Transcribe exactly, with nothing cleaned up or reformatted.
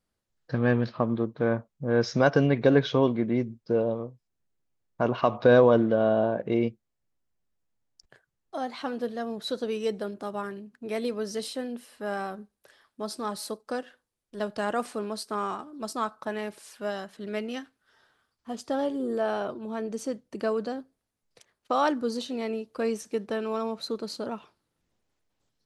تمام الحمد لله. آه، سمعت إنك جالك شغل جديد. آه، هل حباه ولا إيه؟ اه الحمد لله مبسوطة بيه جدا طبعا. جالي بوزيشن في مصنع السكر. لو تعرفوا المصنع مصنع القناة في في المنيا. هشتغل آه، مهندسة جودة. فاه البوزيشن يعني كويس جدا وانا مبسوطة الصراحة.